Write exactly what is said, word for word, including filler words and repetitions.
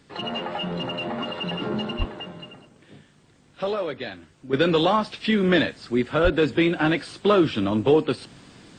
Hello again. Within the last few minutes, we've heard there's been an explosion on board the...